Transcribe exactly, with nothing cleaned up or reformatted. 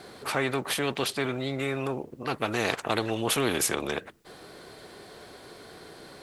解読しようとしてる人間の、なんかね、あれも面白いですよね。